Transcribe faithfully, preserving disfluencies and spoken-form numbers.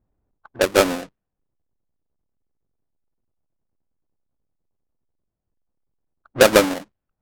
Dạ vâng. Dạ vâng.